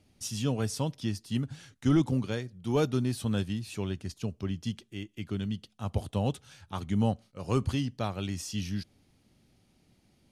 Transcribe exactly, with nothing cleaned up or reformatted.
Décision récente qui estime que le Congrès doit donner son avis sur les questions politiques et économiques importantes. Argument repris par les six juges.